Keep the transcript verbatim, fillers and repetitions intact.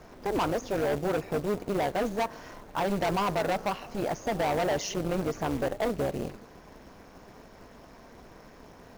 تم مصر عبور الحدود إلى غزة عند معبر رفح في السابع والعشرين من ديسمبر الجاري.